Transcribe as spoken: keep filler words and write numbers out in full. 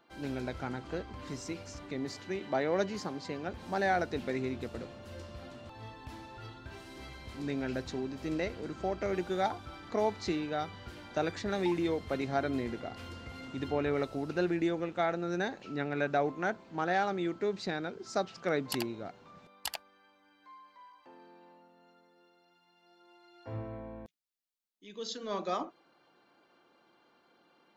നിങ്ങളുടെ കണക്ക്, physics, chemistry, biology സംശയങ്ങൾ മലയാളത്തിൽ പരിഹരിക്കപ്പെടും. നിങ്ങളുടെ ചോദ്യത്തിൻ്റെ ഒരു ഫോട്ടോ എടുക്കുക, ക്രോപ്പ് ചെയ്യുക, തലക്ഷണ വീഡിയോ പരിഹാരം നേടുക. ഇതുപോലെയുള്ള കൂടുതൽ വീഡിയോകൾ കാണുന്നതിന് ഞങ്ങളുടെ ഡൗട്ട് നട്ട് മലയാളം യൂട്യൂബ് ചാനൽ സബ്സ്ക്രൈബ് ചെയ്യുക. ഈ ക്വസ്റ്റ്യൻ നോക്കാം.